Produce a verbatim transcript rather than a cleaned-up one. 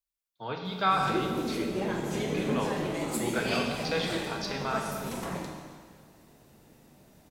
我依家喺屯門聯景路，附近有停車場泊車嗎